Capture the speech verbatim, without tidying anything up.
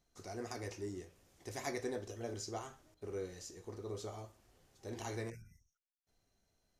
بتعلمها حاجات ليا. انت في حاجه تانية بتعملها غير السباحه؟ غير س- كره القدم والسباحه؟ انت انت حاجه تانية؟